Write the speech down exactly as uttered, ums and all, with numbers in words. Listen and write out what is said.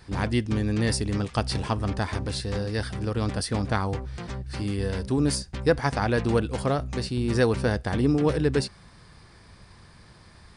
العديد من الناس اللي ملقتش الحظ نتاعها باش ياخذ الاورينتاسيون نتاعو في تونس يبحث على دول اخرى باش يزاول فيها التعليم والا باش